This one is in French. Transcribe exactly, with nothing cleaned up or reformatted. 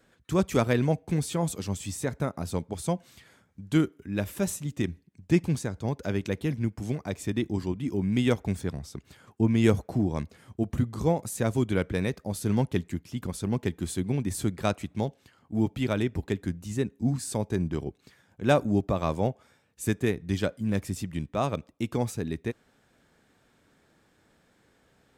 Toi, tu as réellement conscience, j'en suis certain à cent pour cent, de la facilité déconcertante avec laquelle nous pouvons accéder aujourd'hui aux meilleures conférences, aux meilleurs cours, aux plus grands cerveaux de la planète en seulement quelques clics, en seulement quelques secondes et ce gratuitement ou au pire aller pour quelques dizaines ou centaines d'euros. Là où auparavant, c'était déjà inaccessible d'une part et quand ça l'était,